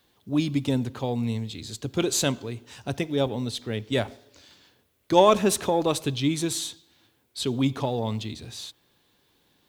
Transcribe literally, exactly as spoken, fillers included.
we begin to call on the name of Jesus. To put it simply, I think we have it on the screen. Yeah. God has called us to Jesus, so we call on Jesus.